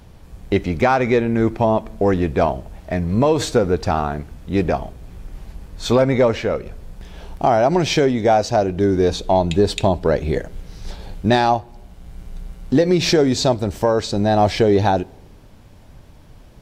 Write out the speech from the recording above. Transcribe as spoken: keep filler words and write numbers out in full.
if you got to get a new pump or you don't. And most of the time, you don't. So let me go show you. All right, I'm going to show you guys how to do this on this pump right here. Now, let me show you something first, and then I'll show you how to